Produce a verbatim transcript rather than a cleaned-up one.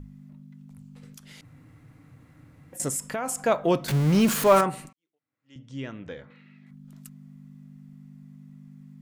Сказка от мифа и легенды.